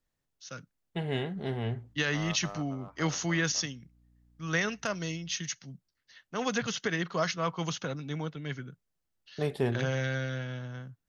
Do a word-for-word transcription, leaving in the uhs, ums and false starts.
sabe? Uhum, uhum. E aí, Aham, tipo, eu aham, fui aham. assim, lentamente, tipo. Não vou dizer que eu superei, porque eu acho que não é algo que eu vou superar em nenhum momento da minha vida. Não entendo. É...